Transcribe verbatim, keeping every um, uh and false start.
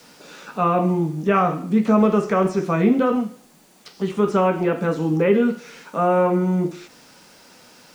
Ähm, ja, wie kann man das Ganze verhindern? Ich würde sagen, ja, personell. Ähm,